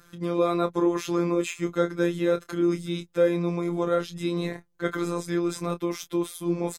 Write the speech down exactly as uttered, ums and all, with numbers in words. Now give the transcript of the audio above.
Поняла она прошлой ночью, когда я открыл ей тайну моего рождения, как разозлилась на то, что Сумов